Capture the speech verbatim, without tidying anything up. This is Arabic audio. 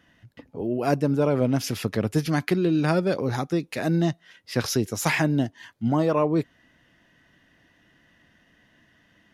وآدم درايفر نفس الفكرة، تجمع كل هذا وتعطيك كأنه شخصيته. صح أنه ما يراويك